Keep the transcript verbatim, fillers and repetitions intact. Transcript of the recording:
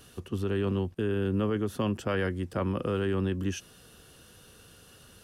tu z rejonu Nowego Sącza, jak i tam rejony bliższe